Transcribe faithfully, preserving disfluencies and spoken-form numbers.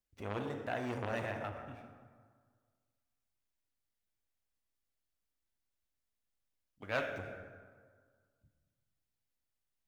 تقول لي انت اي هوايه يا عم. بجد.